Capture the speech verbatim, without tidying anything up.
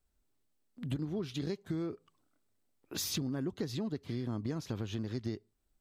de nouveau, je dirais que si on a l'occasion d'acquérir un bien, cela va générer des